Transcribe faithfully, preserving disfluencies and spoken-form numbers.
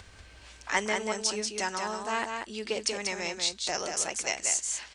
And then once you've done all of that, you get to an image that looks like this.